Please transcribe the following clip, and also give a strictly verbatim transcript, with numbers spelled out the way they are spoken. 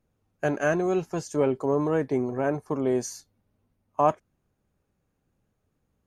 An annual festival commemorating Ranfurly's art